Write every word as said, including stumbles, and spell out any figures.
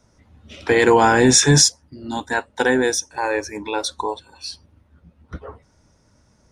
Pero a veces no te atreves a decir las cosas.